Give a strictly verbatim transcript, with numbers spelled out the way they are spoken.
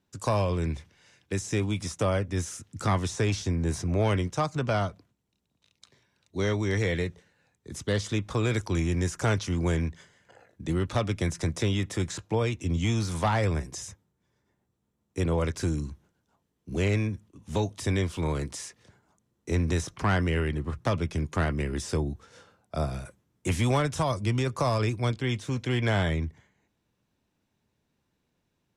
the call, and let's see if we can start this conversation this morning talking about where we're headed, especially politically in this country, when the Republicans continue to exploit and use violence in order to win votes and influence in this primary, the Republican primary. So uh, if you want to talk, give me a call, eight one three, two three nine